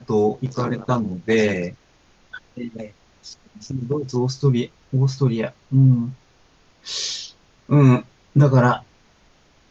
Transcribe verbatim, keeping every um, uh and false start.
と行かれたので、えー、ドイツ、オーストリア、オーストリア、うん。うん。だから、